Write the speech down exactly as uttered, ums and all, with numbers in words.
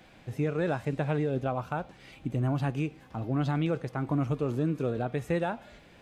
cierre, la gente ha salido de trabajar y tenemos aquí algunos amigos que están con nosotros dentro de la pecera